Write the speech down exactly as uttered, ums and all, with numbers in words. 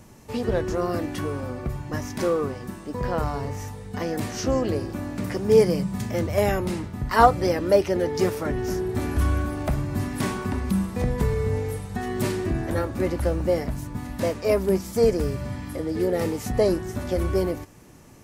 People are drawn to my story because I am truly committed and am out there making a difference. And I'm pretty convinced that every city in the United States can benefit